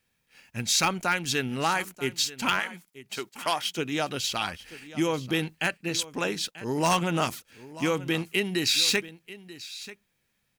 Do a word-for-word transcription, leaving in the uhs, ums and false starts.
And sometimes in life, it's time to cross to the other side. You have been at this place long enough. You have been in this sick